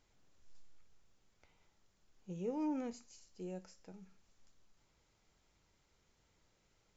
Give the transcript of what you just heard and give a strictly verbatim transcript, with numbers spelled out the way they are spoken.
юность с текстом